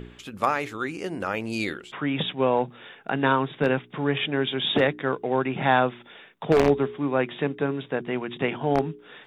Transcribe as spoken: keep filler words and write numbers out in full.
advisory in nine years. Priests will announce that if parishioners are sick or already have cold or flu-like symptoms, that they would stay home